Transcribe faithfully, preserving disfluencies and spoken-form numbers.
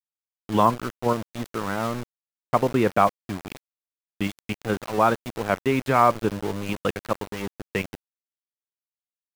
longer form piece around, probably about two weeks. Because a lot of people have day jobs and will need like a couple days to think